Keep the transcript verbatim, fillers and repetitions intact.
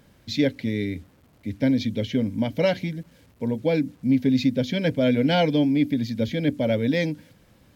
policías que, que están en situación más frágil, por lo cual mis felicitaciones para Leonardo, mis felicitaciones para Belén,